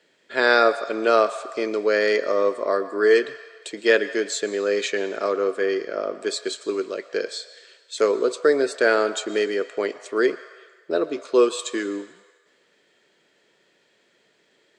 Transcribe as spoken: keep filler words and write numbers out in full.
have enough in the way of our grid to get a good simulation out of a uh, viscous fluid like this. So let's bring this down to maybe a zero point three. That'll be close to